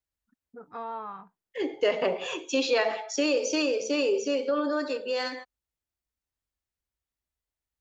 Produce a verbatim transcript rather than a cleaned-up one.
哦。对，就是所以所以所以所以多伦多这边。